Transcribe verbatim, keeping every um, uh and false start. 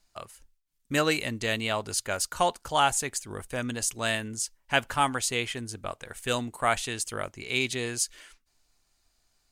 of. Millie and Danielle discuss cult classics through a feminist lens, have conversations about their film crushes throughout the ages.